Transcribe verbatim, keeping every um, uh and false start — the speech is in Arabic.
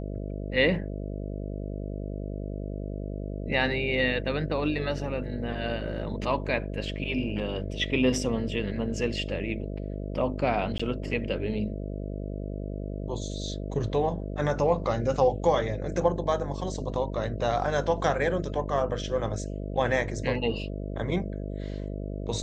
ايه يعني؟ آه، طب انت قول لي مثلا، آه، متوقع التشكيل آه، التشكيل لسه منزل منزلش تقريبا. متوقع انشيلوتي يبدأ بمين؟ بص، كورتوا انا اتوقع ان ده توقعي يعني، انت برضو بعد ما اخلص بتوقع انت، انا اتوقع الريال وانت تتوقع برشلونه مثلا وهنعكس برضو. ماشي. امين. بص